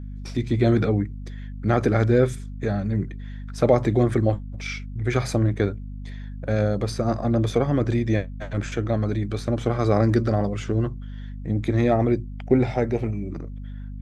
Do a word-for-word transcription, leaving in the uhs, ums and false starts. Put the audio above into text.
تكتيكي جامد قوي من ناحيه الاهداف يعني. سبعة اجوان في الماتش، مفيش احسن من كده. آه بس انا أنا بصراحه مدريد يعني، أنا مش بشجع مدريد، بس انا بصراحه زعلان جدا على برشلونه. يمكن هي عملت كل حاجه في